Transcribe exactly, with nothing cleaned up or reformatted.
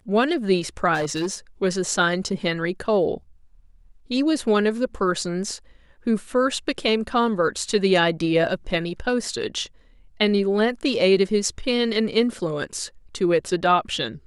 One of these prizes was assigned to Henry Cole. He was one of the persons who first became converts to the idea of penny postage, and he lent the aid of his pen and influence to its adoption.